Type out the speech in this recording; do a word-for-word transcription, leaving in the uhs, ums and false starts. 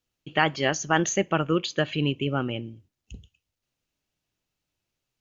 Els habitatges van ser perduts definitivament.